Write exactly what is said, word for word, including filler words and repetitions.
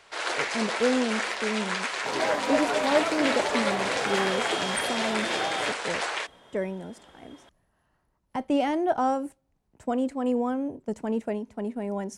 an alien experience. It was hard for me to get communities and sign support during those times. At the end of twenty twenty-one, the twenty twenty, twenty twenty-one